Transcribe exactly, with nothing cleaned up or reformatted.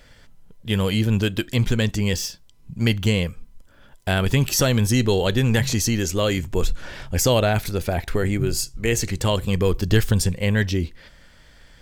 you know, even the, the implementing it mid-game. Um, I think Simon Zebo, I didn't actually see this live, but I saw it after the fact, where he was basically talking about the difference in energy